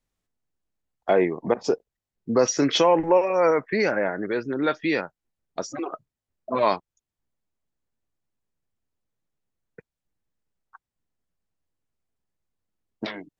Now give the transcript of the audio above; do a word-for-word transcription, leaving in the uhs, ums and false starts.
ايوه بس بس ان شاء الله فيها، يعني باذن الله فيها. اصل انا اه مم.